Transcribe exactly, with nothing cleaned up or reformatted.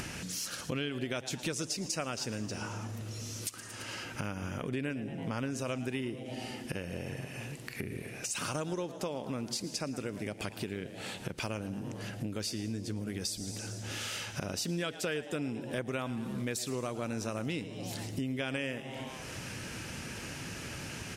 오늘 우리가 주께서 칭찬하시는 자, 아, 우리는 많은 사람들이 에, 그 사람으로부터 오는 칭찬들을 우리가 받기를 바라는 것이 있는지 모르겠습니다. 아, 심리학자였던 에브라함 메슬로라고 하는 사람이 인간의